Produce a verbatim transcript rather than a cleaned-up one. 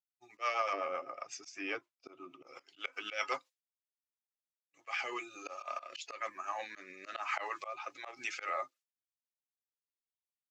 بقى أساسيات ال- اللعبة، وبحاول أشتغل معاهم إن أنا أحاول بقى لحد ما أبني فرقة.